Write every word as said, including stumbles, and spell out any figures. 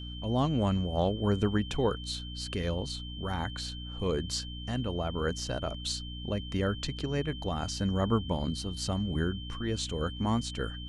Along one wall were the retorts, scales, racks, hoods, and elaborate setups, like the articulated glass and rubber bones of some weird prehistoric monster.